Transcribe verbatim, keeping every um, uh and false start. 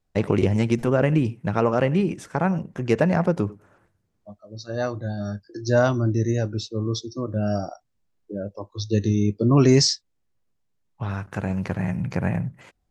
Eh, kuliahnya gitu Kak Randy. Nah kalau Kak Randy sekarang kegiatannya apa tuh? Oh, kalau saya udah kerja mandiri habis lulus itu udah ya fokus jadi penulis. Wah, keren keren keren.